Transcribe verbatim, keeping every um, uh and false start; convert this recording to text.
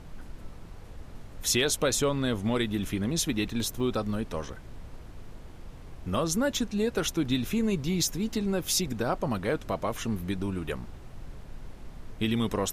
Все спасенные в море дельфинами свидетельствуют одно и то же. Но значит ли это, что дельфины действительно всегда помогают попавшим в беду людям? Или мы просто